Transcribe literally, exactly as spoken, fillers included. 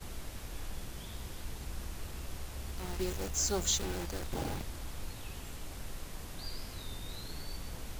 безотцовщина да